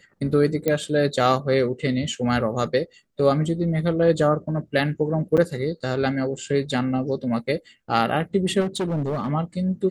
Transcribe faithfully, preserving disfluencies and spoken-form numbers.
কিন্তু ওইদিকে আসলে যাওয়া হয়ে ওঠেনি সময়ের অভাবে। তো আমি যদি মেঘালয়ে যাওয়ার কোনো প্ল্যান প্রোগ্রাম করে থাকি তাহলে আমি অবশ্যই জানাবো তোমাকে। আর আরেকটি বিষয় হচ্ছে বন্ধু, আমার কিন্তু